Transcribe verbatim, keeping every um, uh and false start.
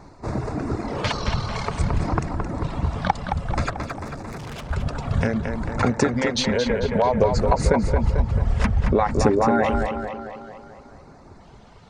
And, and, and I did mention it, wild dogs often like to lie